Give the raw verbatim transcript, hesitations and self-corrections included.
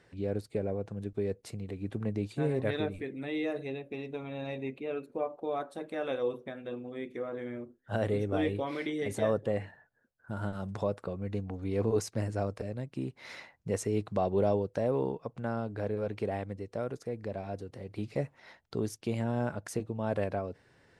यार उसके अलावा तो मुझे कोई अच्छी नहीं लगी। तुमने देखी है अरे हेरा हेरा फेरी? फेरी नहीं यार, हेरा फेरी तो मैंने नहीं देखी यार। उसको आपको अच्छा क्या लगा उसके अंदर, मूवी के बारे में? अरे उसको भी भाई कॉमेडी है ऐसा क्या? होता है। हाँ हाँ, बहुत कॉमेडी मूवी है वो। उसमें ऐसा होता है ना कि जैसे एक बाबूराव होता है, वो अपना घर वर किराए में देता है और उसका एक गराज होता है, ठीक है। तो इसके यहाँ अक्षय कुमार रह रहा होता है।